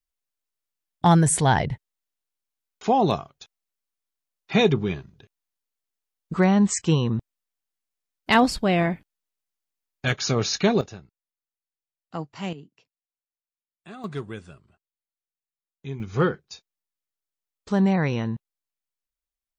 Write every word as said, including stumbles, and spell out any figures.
On the slide. Fallout. Headwind. Grand scheme. Elsewhere. Exoskeleton. Opaque. Algorithm. Invert. Planarian.